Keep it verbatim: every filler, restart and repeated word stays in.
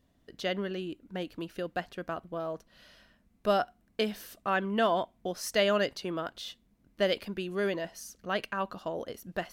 that generally make me feel better about the world. But if I'm not, or stay on it too much, then it can be ruinous. Like alcohol, it's best